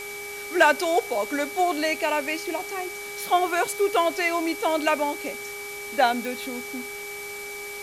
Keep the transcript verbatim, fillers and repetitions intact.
V'là ton poc, le pot de lait qu'elle avait sur la tête, se renverse tout hanté au mi-temps de la banquette. Dame de Tchoukou.